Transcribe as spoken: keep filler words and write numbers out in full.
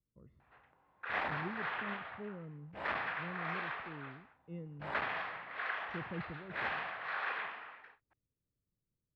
course. And we would transform Lamar Middle School into a place of worship.